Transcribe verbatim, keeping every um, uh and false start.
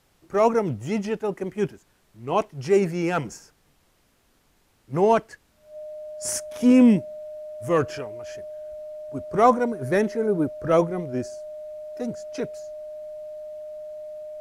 program digital computers, not J V Ms, not scheme virtual machine. We program, eventually we program these things, chips.